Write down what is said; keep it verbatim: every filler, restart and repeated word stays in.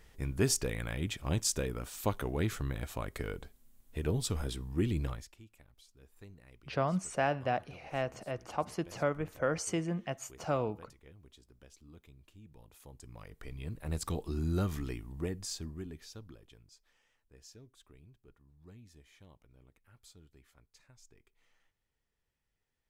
In this day and age, I'd stay the fuck away from it if I could. It also has really nice keycaps. The thin A B S. John said that he had a topsy-turvy first season at Stoke, which is the best looking keyboard font in my opinion, and it's got lovely red Cyrillic sublegends. They're silk screened but razor sharp, and they're like absolutely fantastic.